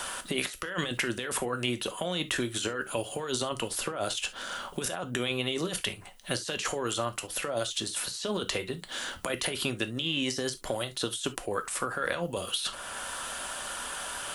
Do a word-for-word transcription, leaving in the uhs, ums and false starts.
The experimenter therefore needs only to exert a horizontal thrust without doing any lifting, as such horizontal thrust is facilitated by taking the knees as points of support for her elbows.